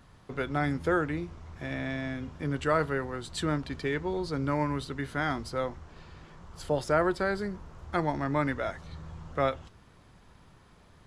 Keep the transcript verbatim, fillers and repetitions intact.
Up at nine thirty, and in the driveway was two empty tables and no one was to be found. So it's false advertising. I want my money back. But